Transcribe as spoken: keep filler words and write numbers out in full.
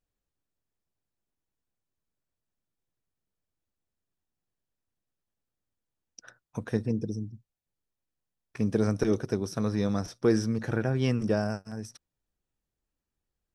Ok, qué interesante. Qué interesante veo que te gustan los idiomas. Pues mi carrera bien, ya